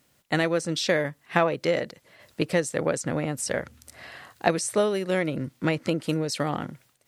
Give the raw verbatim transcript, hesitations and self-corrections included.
and I wasn't sure how I did because there was no answer. I was slowly learning my thinking was wrong.